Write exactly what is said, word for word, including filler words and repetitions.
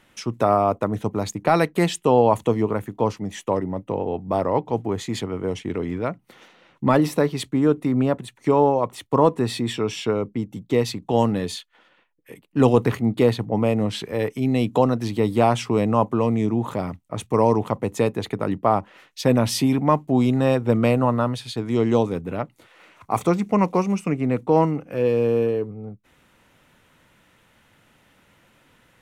σου τα, τα μυθοπλαστικά, αλλά και στο αυτοβιογραφικό σου μυθιστόρημα, το Μπαρόκ, όπου εσύ είσαι βεβαίως η ηρωίδα. Μάλιστα έχεις πει ότι μία από τις, πιο, από τις πρώτες ίσως ποιητικές εικόνες, λογοτεχνικές επομένως, είναι η εικόνα της γιαγιάς σου ενώ απλώνει ρούχα, ασπρόρουχα, πετσέτες κτλ. Σε ένα σύρμα που είναι δεμένο ανάμεσα σε δύο λιόδεντρα. Αυτός λοιπόν ο κόσμος των γυναικών... Ε,